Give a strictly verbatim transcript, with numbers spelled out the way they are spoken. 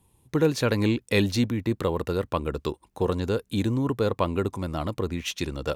ഒപ്പിടൽ ചടങ്ങിൽ L G B T പ്രവർത്തകർ പങ്കെടുത്തു, കുറഞ്ഞത് ഇരുന്നൂറ് പേർ പങ്കെടുക്കുമെന്നാണ് പ്രതീക്ഷിച്ചിരുന്നത്.